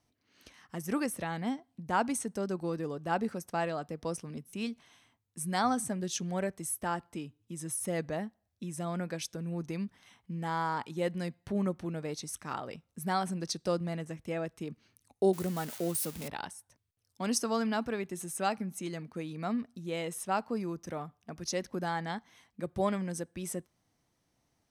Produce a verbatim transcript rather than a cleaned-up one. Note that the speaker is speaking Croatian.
A s druge strane, da bi se to dogodilo, da bih ostvarila taj poslovni cilj, znala sam da ću morati stati iza sebe, iza onoga što nudim na jednoj puno, puno većoj skali. Znala sam da će to od mene zahtijevati ogroman osobni rast. Ono što volim napraviti sa svakim ciljem koji imam je svako jutro na početku dana ga ponovno zapisati